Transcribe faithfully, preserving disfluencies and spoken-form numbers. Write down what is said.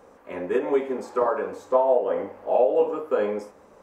And then we can start installing all of the things